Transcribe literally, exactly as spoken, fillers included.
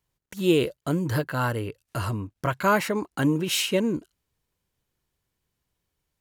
त्ये अन्धकारे अहं प्रकाशम् अन्विष्यन्।